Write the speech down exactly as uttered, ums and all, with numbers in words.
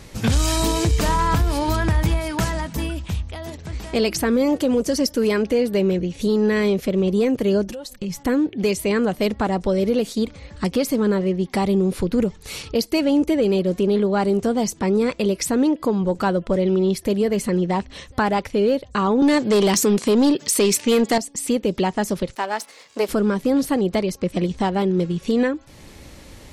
El examen que muchos estudiantes de medicina, enfermería, entre otros, están deseando hacer para poder elegir a qué se van a dedicar en un futuro. Este veinte de enero tiene lugar en toda España el examen convocado por el Ministerio de Sanidad para acceder a una de las once mil seiscientas siete plazas ofertadas de formación sanitaria especializada en medicina,